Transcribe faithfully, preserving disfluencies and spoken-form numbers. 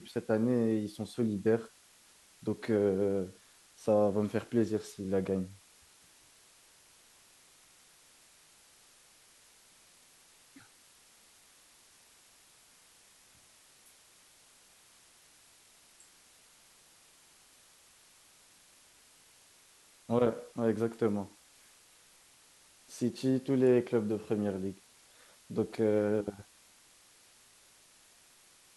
cette année, ils sont solidaires. Donc, euh, ça va me faire plaisir s'ils la gagnent. Ouais, ouais, exactement. City, tous les clubs de Première Ligue. Donc, euh,